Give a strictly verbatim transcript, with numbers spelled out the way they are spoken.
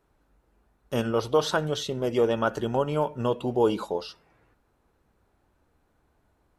En los dos años y medio de matrimonio no tuvo hijos.